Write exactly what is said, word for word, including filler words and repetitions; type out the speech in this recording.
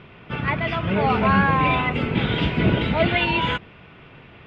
Ano lang po, um, always